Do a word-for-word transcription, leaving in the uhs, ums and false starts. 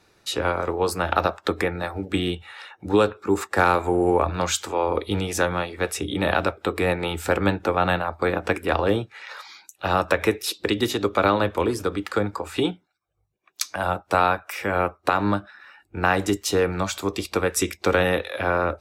rôzne adaptogénne huby, bulletproof kávu a množstvo iných zaujímavých vecí, iné adaptogény, fermentované nápoje a tak ďalej. A tak keď prídete do Paralelnej polis, do Bitcoin Coffee, a tak a tam nájdete množstvo týchto vecí, ktoré